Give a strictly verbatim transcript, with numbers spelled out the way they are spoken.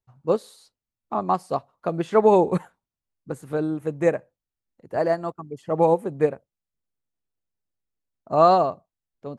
بص، عمل معاه الصح، كان بيشربه هو بس في ال... في الدرة. اتقال يعني ان هو كان بيشربه هو في الدرة. اه.